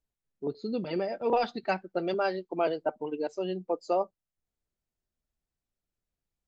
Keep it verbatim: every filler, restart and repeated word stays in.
Pô, tudo bem, mas eu gosto de carta também, mas a gente- como a gente tá por ligação, a gente pode só